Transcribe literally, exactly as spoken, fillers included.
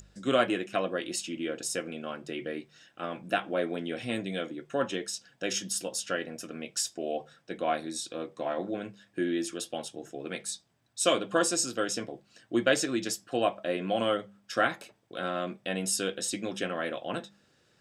Good idea to calibrate your studio to seventy-nine D B. Um, that way when you're handing over your projects, they should slot straight into the mix for the guy who's a guy or woman who is responsible for the mix. So the process is very simple. We basically just pull up a mono track um, and insert a signal generator on it.